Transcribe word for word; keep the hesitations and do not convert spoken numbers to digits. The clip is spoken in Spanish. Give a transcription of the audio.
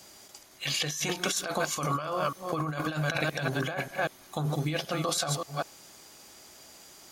El recinto está conformado por una planta rectangular con cubierta en dos aguas.